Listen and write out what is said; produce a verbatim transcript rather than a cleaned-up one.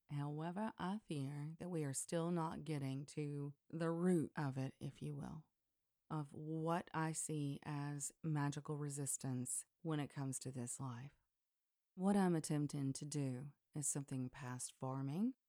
However, I fear that we are still not getting to the root of it, if you will, of what I see as magical resistance when it comes to this life. What I'm attempting to do is something past farming,